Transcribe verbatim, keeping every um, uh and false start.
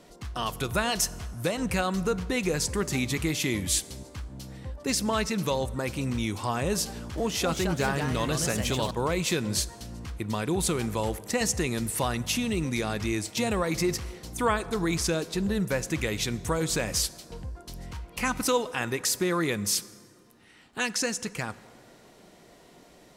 After that, then come the bigger strategic issues. This might involve making new hires or shutting, or shutting down, down non-essential non operations. It might also involve testing and fine-tuning the ideas generated throughout the research and investigation process. Capital and experience. Access to cap